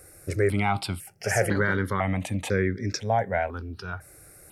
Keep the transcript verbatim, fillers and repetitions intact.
is moving out of the heavy rail environment into into light rail, and uh,